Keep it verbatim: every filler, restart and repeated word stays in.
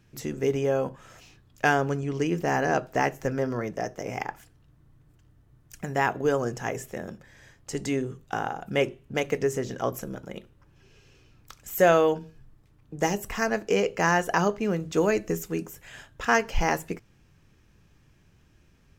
YouTube video, um, when you leave that up, that's the memory that they have. And that will entice them to do, uh, make, make a decision ultimately. So that's kind of it, guys. I hope you enjoyed this week's podcast. Because